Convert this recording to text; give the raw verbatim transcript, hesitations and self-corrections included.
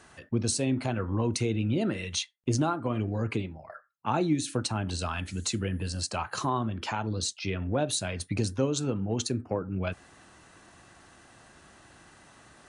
with the same kind of rotating image is not going to work anymore. I use For Time Design for the two brain business dot com and Catalyst Gym websites because those are the most important websites